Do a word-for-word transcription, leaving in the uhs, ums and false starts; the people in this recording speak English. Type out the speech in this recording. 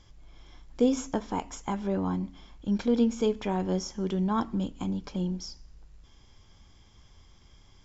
This affects everyone, including safe drivers who do not make any claims.